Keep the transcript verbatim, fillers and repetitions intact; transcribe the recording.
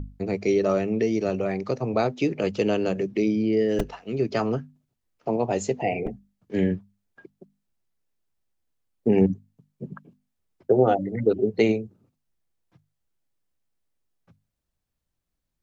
Thời kỳ đầu anh đi là đoàn có thông báo trước rồi, cho nên là được đi thẳng vô trong á, không có phải xếp hàng á. Ừ. Ừ. Đúng rồi, nó được ưu tiên.